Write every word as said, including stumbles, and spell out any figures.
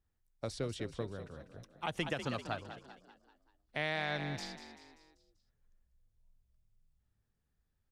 Associate, Associate Program Director. Director. I think that's I think enough title. And